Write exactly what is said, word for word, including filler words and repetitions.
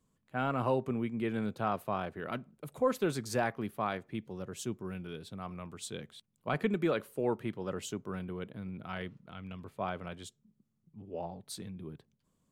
Kind of hoping we can get in the top five here. I, of course, there's exactly five people that are super into this, and I'm number six. Why couldn't it be like four people that are super into it, and I, I'm number five, and I just waltz into it?